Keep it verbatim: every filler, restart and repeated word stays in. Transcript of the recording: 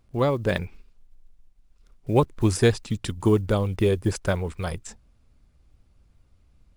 Well then, what possessed you to go down there this time of night?